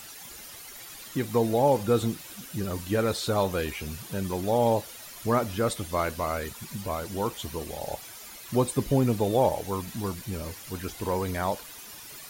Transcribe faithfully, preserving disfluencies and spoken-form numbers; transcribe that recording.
if the law doesn't, you know, get us salvation, and the law, we're not justified by by works of the law, what's the point of the law? We're we're you know we're just throwing out